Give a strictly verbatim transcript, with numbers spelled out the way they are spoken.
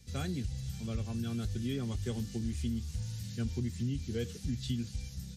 cagne, on va le ramener en atelier et on va faire un produit fini. Et un produit fini qui va être utile.